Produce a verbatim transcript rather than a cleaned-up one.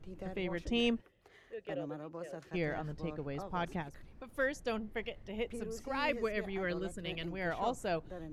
favorite team here on the Takeaways podcast. But first, don't forget to hit subscribe wherever you are listening, and we are also